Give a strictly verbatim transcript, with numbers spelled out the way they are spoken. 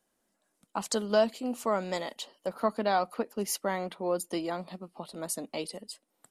After lurking for a minute, the crocodile quickly sprang towards the young hippopotamus and ate it.